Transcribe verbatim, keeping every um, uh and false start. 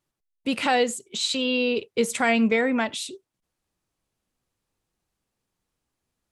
because she is trying very much